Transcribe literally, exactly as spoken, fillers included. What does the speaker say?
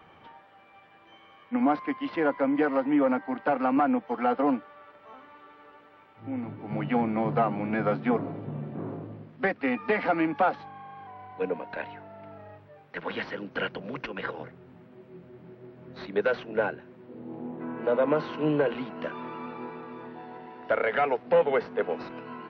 Nomás que quisiera cambiarlas me iban a cortar la mano por ladrón. Uno como yo no da monedas de oro. Vete, déjame en paz. Bueno, Macario, te voy a hacer un trato mucho mejor. Si me das un ala, nada más una alita, te regalo todo este bosque.